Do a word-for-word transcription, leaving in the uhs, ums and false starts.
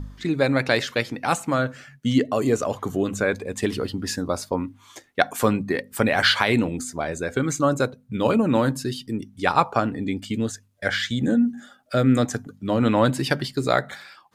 Spiel werden wir gleich sprechen. Erstmal, wie ihr es auch gewohnt seid, erzähle ich euch ein bisschen was vom, ja, von der, von der Erscheinungsweise. Der Film ist neunzehnhundertneunundneunzig in Japan in den Kinos erschienen. Ähm, neunzehnhundertneunundneunzig habe ich gesagt.